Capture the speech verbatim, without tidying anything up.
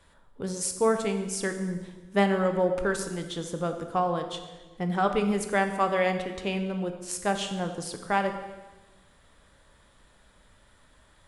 was escorting certain venerable personages about the college and helping his grandfather entertain them with discussion of the Socratic